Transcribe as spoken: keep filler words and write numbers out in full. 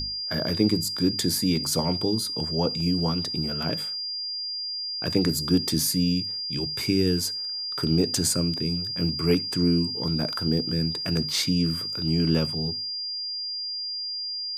I, I think it's good to see examples of what you want in your life. I think it's good to see your peers commit to something and break through on that commitment and achieve a new level.